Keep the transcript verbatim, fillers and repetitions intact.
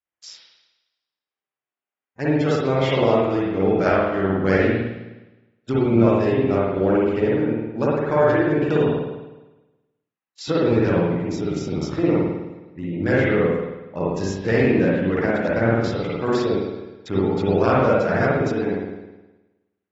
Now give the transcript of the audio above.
And you just nonchalantly go about your way, doing nothing, not warning him, and let the car hit him and kill him. Certainly that would be considered sinas chinam, the measure of, of disdain that you would have to have for such a person to, to allow that to happen to him.